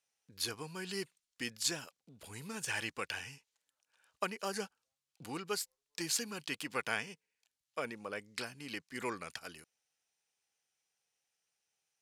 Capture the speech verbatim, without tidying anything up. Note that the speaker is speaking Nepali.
जब मैले पिज्जा भुइँमा झारिपठाएँ अनि अझ भुलवश त्यसैमा टेकिपठाएँ अनि मलाई ग्लानीले पिरोल्न थाल्यो।